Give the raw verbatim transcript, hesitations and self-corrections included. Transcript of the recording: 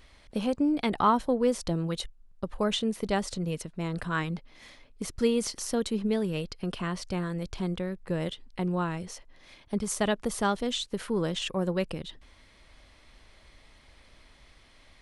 The hidden and awful wisdom which apportions the destinies of mankind is pleased so to humiliate and cast down the tender, good, and wise, and to set up the selfish, the foolish, or the wicked.